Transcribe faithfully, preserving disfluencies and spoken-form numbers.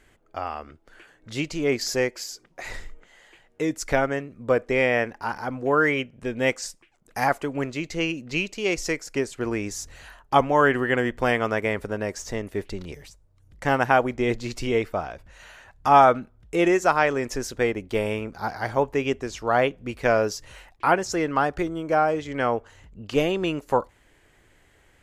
Um, G T A six, it's coming, but then I, I'm worried the next after when G T A G T A six gets released, I'm worried we're going to be playing on that game for the next ten, fifteen years. Kind of how we did G T A five. Um, it is a highly anticipated game. I, I hope they get this right because, honestly, in my opinion, guys, you know, gaming for